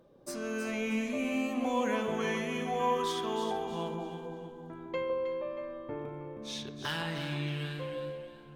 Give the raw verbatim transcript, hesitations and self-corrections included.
此意蓦然为我守候，是爱。